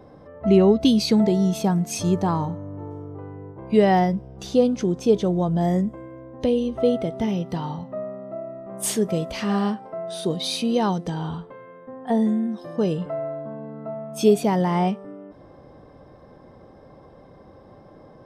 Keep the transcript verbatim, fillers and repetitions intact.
刘弟兄的意向祈祷，愿天主借着我们卑微的代祷，赐给他所需要的恩惠。接下来